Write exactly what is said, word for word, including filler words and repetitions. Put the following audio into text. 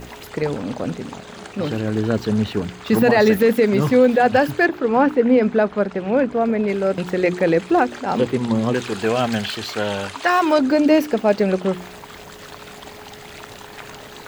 scriu în continuare. Nu. Să realizați emisiuni. Și frumoase. Să realizezi emisiuni, da, dar sper frumoase, mie îmi plac foarte mult, oamenilor înțeleg că le plac. Da. Să fim alături de oameni și să... Da, mă gândesc că facem lucruri